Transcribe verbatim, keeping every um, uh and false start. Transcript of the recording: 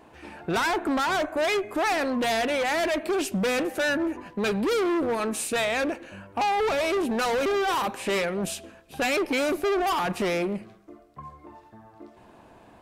Like my great-granddaddy Atticus Bedford McGee once said, always know your options. Thank you for watching.